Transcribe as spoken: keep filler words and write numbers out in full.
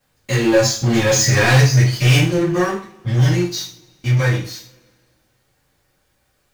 en las universidades de Heidelberg, Múnich y París.